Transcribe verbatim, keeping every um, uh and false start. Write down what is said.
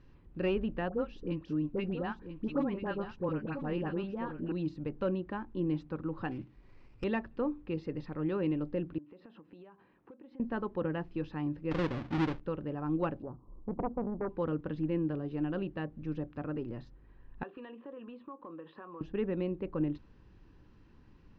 reeditados en su integridad y comentados por Rafael Abella, Luis Betónica y Néstor Luján. El acto, que se desarrolló en el Hotel Princesa Sofía, fue presentado por Horacio Sáenz Guerrero, director de La Vanguardia, y precedido por el presidente de la Generalitat, Josep Tarradellas. Al finalizar el mismo, conversamos brevemente con el